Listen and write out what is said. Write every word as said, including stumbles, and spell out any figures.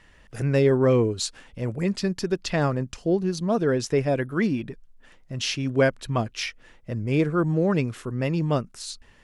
Then they arose and went into the town and told his mother as they had agreed. And she wept much, and made her mourning for many months.